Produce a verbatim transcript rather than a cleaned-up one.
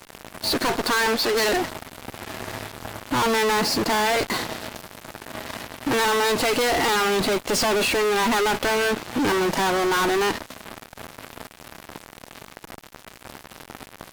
just a couple times to get it on there nice and tight. And then I'm going to take it and I'm going to take this other string that I had left over and I'm going to tie a little knot in it.